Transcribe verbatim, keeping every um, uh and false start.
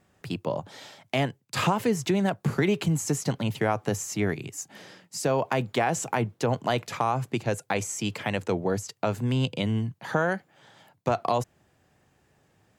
people. And Toph is doing that pretty consistently throughout this series. So I guess I don't like Toph because I see kind of the worst of me in her, but also